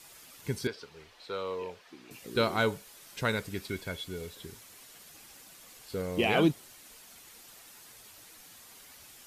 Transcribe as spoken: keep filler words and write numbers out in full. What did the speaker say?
consistently. So the, I try not to get too attached to those two. So yeah, yeah. I would.